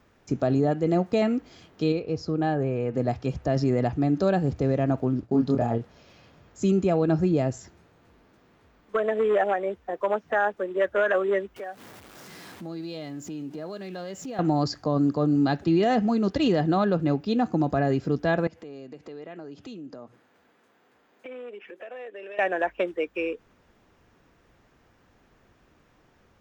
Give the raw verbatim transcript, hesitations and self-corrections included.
Municipalidad de Neuquén, que es una de, de las que está allí, de las mentoras de este verano cultural. Cintia, buenos días. Buenos días, Vanessa. ¿Cómo estás? Buen día a toda la audiencia. Muy bien, Cintia. Bueno, y lo decíamos, con, con actividades muy nutridas, ¿no? Los neuquinos como para disfrutar de este, de este verano distinto. Sí, disfrutar de, del verano, la gente que...